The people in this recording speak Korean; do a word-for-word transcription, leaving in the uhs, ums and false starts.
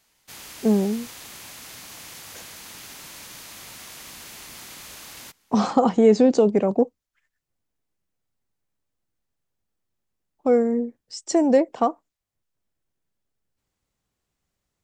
음. 아, 예술적이라고? 헐, 시체인데? 다?